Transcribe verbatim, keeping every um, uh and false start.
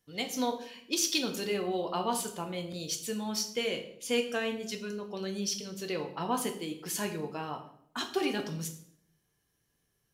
ね、その意識のズレを合わすために質問して正解に自分のこの認識のズレを合わせていく作業がアプリだとむ